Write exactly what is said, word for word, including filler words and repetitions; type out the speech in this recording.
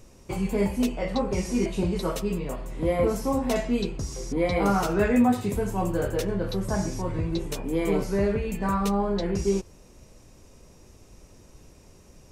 As you can see, at home you can see the changes of him, you know. Yes. He was so happy. Yes. Uh, very much different from the, the, you know, the first time before doing this, you know. Yes. He was very down every day.